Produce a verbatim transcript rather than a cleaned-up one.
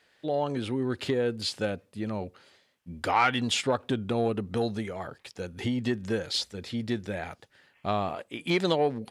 long as we were kids that, you know, God instructed Noah to build the ark, that he did this, that he did that. Uh, even though